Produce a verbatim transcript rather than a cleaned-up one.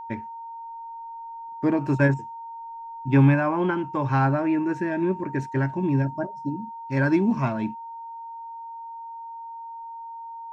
Eh, Pero tú sabes, yo me daba una antojada viendo ese anime porque es que la comida parecía, era dibujada y